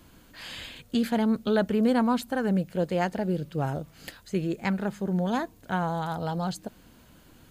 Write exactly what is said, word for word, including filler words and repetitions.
I farem la primera mostra de microteatre virtual. O sigui, hem reformulat uh, la mostra